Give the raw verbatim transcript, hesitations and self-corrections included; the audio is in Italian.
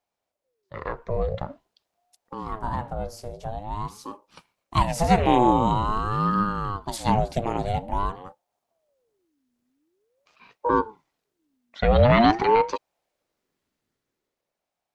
appunto. Una produzione di Jordan Nelson. Adesso siamo... questo è l'ultimo anno di LeBron. Secondo me l'altro